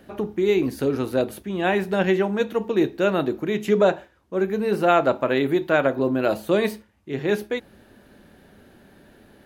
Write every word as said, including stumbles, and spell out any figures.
Tupê, em São José dos Pinhais, na região metropolitana de Curitiba, organizada para evitar aglomerações e respeitar